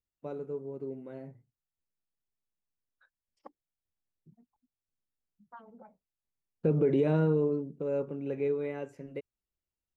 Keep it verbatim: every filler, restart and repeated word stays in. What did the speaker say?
वाला तो बहुत घूमा है। सब बढ़िया, वो तो अपन लगे हुए हैं आज संडे।